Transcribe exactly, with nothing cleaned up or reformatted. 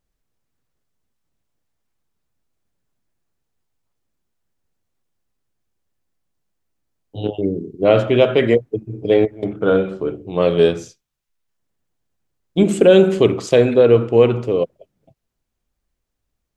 Hum, eu acho que eu já peguei esse trem em Frankfurt uma vez. Em Frankfurt, saindo do aeroporto.